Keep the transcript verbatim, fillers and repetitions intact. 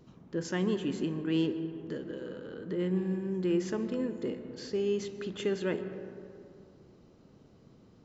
The signage is in red. The, the then there's something that says peaches, right?